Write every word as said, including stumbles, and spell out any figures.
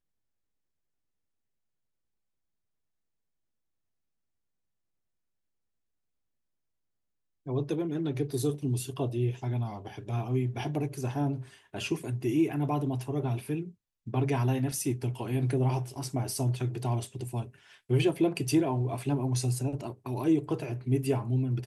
هو انت بما انك جبت سيره الموسيقى دي حاجه انا بحبها قوي، بحب اركز احيانا اشوف قد ايه انا بعد ما اتفرج على الفيلم برجع الاقي نفسي تلقائيا كده راح اسمع الساوند تراك بتاعه على سبوتيفاي. مفيش افلام كتير او افلام او مسلسلات او, أو اي قطعه ميديا عموما